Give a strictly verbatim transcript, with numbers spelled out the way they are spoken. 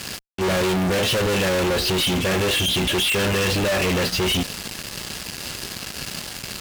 La inversa de la elasticidad de sustitución es la elasticidad.